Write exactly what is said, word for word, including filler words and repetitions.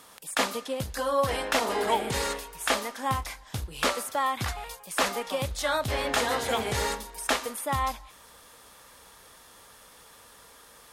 It's time to get going, going. It's ten o'clock, we hit the spot. It's time to get jumping, jumping. We step inside.